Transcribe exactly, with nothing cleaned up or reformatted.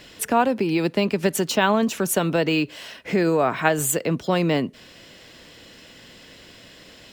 It's got to be. You would think if it's a challenge for somebody who uh, has employment